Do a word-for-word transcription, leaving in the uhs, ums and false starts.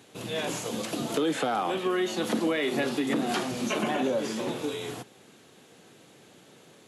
Yes. Philly foul. Liberation of Kuwait has begun. Yes.